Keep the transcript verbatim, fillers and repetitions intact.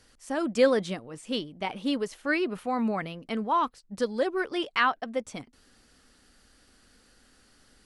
So diligent was he that he was free before morning and walked deliberately out of the tent.